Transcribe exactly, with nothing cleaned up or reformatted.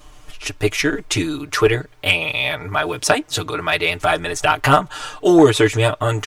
picture to Twitter and my website. So go to my day in five minutes dot com or search me out on